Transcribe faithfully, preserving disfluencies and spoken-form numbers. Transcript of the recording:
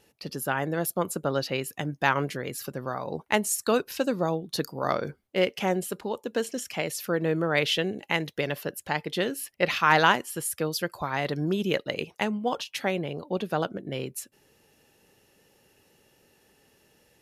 to design the responsibilities and boundaries for the role, and scope for the role to grow. It can support the business case for enumeration and benefits packages. It highlights the skills required immediately and what training or development needs